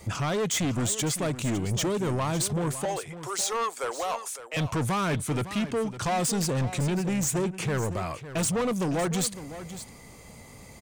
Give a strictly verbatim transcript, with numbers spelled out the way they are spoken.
High achievers just like you enjoy their lives more fully, preserve their wealth, and provide for the people, causes, and communities they care about. As one of the largest